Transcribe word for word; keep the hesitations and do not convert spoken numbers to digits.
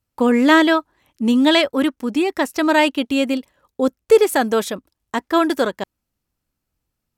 കൊള്ളാലോ! നിങ്ങളെ ഒരു പുതിയ കസ്റ്റമറായി കിട്ടിയതിൽ ഒത്തിരി സന്തോഷം. അക്കൗണ്ട് തുറക്കാം.